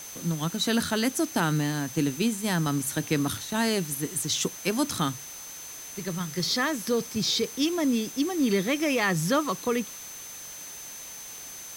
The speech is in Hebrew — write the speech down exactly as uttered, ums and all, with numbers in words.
נורא קשה לחלץ אותה מהטלוויזיה, מהמשחקי מחשב, זה, זה שואב אותך. זה גם הרגשה הזאת שאם אני, אם אני לרגע יעזוב, הכל